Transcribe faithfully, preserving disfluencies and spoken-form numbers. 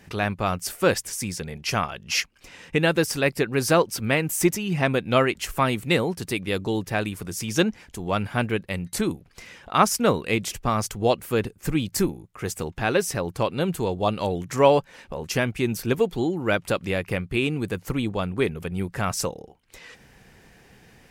Lampard's first season in charge. In other selected results, Man City hammered Norwich five nil to take their goal tally for the season to one hundred two. Arsenal edged past Watford three two. Crystal Palace held Tottenham to a one all draw, while champions Liverpool wrapped up their campaign with a three one win over Newcastle.